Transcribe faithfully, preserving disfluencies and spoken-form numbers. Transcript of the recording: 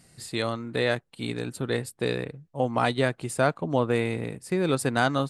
Versión de aquí del sureste, de- o maya quizá, como de, sí, de los enanos.